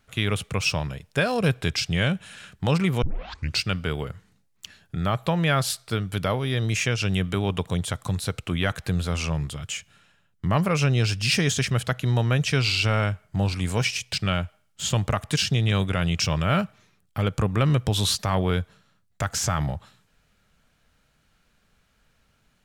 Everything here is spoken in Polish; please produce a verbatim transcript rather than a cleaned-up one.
takiej rozproszonej. Teoretycznie możliwości były. Natomiast wydaje mi się, że nie było do końca konceptu, jak tym zarządzać. Mam wrażenie, że dzisiaj jesteśmy w takim momencie, że możliwości czne są praktycznie nieograniczone, ale problemy pozostały tak samo.